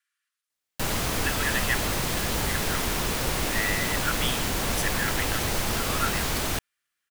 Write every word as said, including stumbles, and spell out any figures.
Les doy un ejemplo. Por ejemplo, eh, a mí se me arruina mi computadora, digamos.